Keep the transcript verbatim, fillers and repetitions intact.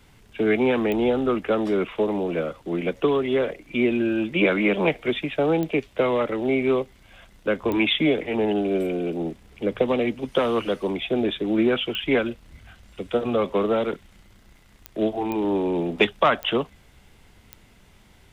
se venía meneando el cambio de fórmula jubilatoria, y el día viernes precisamente estaba reunido la comisión en, el, en la Cámara de Diputados, la Comisión de Seguridad Social, tratando de acordar un despacho